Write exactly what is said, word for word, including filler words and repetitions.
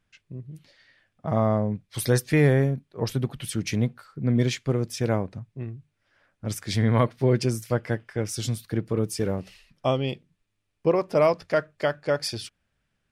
Mm-hmm. А, последствие, още докато си ученик, намираш първата си работа. Mm-hmm. Разкажи ми малко повече за това как всъщност откри първата си работа. Ами, първата работа как, как, как се случи?